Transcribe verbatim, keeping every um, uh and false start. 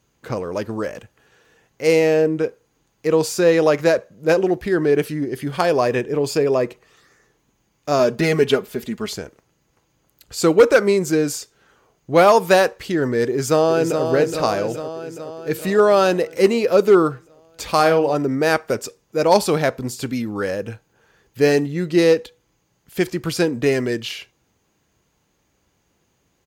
color, like red. And it'll say like that, that little pyramid, if you, if you highlight it, it'll say like, uh, damage up fifty percent. So what that means is, while that pyramid is on, is on a red is tile, on, is on, if you're on any other tile on the map that's, that also happens to be red, then you get fifty percent damage